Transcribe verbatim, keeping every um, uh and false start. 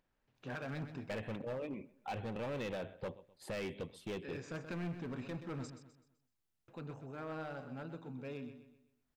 Claramente. Arjen Robben, Arjen Robben era top seis, top siete. Exactamente, por ejemplo, no sé, cuando jugaba Ronaldo con Bale,